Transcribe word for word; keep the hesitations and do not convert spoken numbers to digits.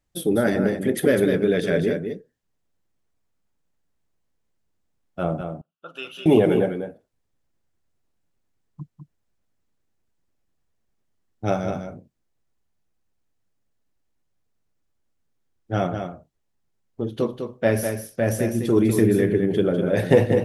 सुना है, नेटफ्लिक्स पे अवेलेबल है शायद ये। हाँ हाँ, देखी नहीं है मैंने मैंने हाँ हाँ हाँ हाँ। कुछ तो, तो पैसे पैसे की चोरी से रिलेटेड मुझे लग रहा है।